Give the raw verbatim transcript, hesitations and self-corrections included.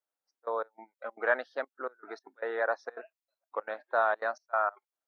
Esto es un, es un gran ejemplo de lo que se puede llegar a hacer con esta alianza